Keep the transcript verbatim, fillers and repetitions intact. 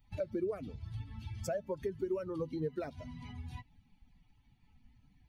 al peruano. ¿Sabes por qué el peruano no tiene plata?